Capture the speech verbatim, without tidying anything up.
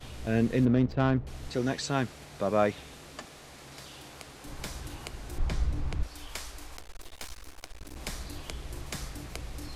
And in the meantime, till next time, bye bye.